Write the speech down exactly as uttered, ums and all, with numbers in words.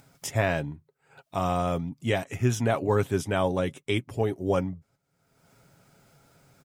ten. Um, yeah, his net worth is now like eight point one